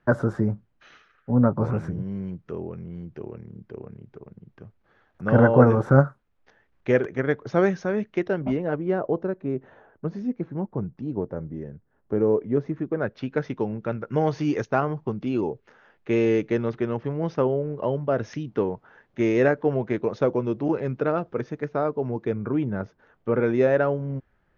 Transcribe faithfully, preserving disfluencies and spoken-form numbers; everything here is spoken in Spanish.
Eso sí, una cosa así. Bonito, bonito, bonito, bonito, bonito. Qué No, de- recuerdos, ¿ah? que, re- que recu- ¿sabes, sabes qué también? Había otra que, no sé si es que fuimos contigo también, pero yo sí fui con las chicas y con un cantante. No, sí, estábamos contigo, que, que nos, que nos fuimos a un, a un barcito, que era como que, o sea, cuando tú entrabas parecía que estaba como que en ruinas, pero en realidad era un,